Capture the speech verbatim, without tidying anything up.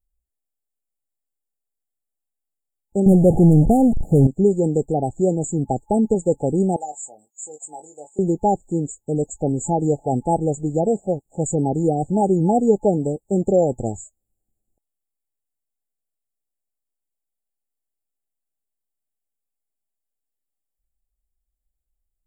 En el documental se incluyen declaraciones impactantes de Corina Larson, su exmarido Philip Atkins, el excomisario Juan Carlos Villarejo, José María Aznar y Mario Conde, entre otros.